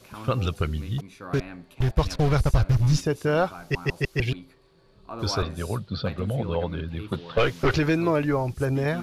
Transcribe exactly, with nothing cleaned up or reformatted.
fin de l'après-midi. Les portes sont ouvertes à partir de dix-sept heures et, et, et je... que ça se déroule tout simplement en dehors des, des food trucks. Donc l'événement a lieu en plein air.